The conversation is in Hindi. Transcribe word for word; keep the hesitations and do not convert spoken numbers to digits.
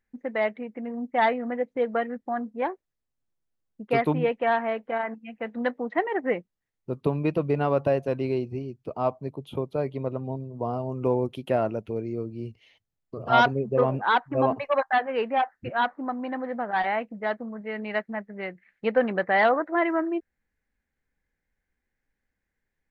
से बैठी, इतने दिन से आई हूँ मैं, जब से एक बार भी फोन किया कि तो कैसी तुम है, क्या है, क्या नहीं है, क्या तुमने पूछा मेरे से? तो तुम भी तो बिना बताए चली गई थी, तो आपने कुछ सोचा कि मतलब उन वहाँ उन लोगों की क्या हालत हो रही होगी? तो तो आप आपने जब तो हम आपकी जब मम्मी को बता के गई थी, आपकी आपकी मम्मी ने मुझे भगाया है कि जा तू, मुझे नहीं रखना तुझे। ये तो नहीं बताया होगा तुम्हारी मम्मी